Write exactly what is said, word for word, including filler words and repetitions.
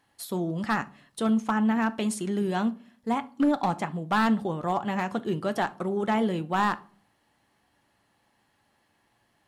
สูงค่ะจนฟันนะคะเป็นสีเหลืองและเมื่อออกจากหมู่บ้านหัวเราะนะคะคนอื่นก็จะรู้ได้เลยว่า